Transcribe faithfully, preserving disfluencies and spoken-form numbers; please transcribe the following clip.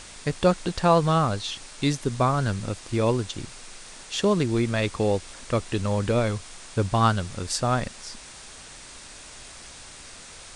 If Doctor Talmage is the Barnum of theology, surely we may call Doctor Nordau the Barnum of science.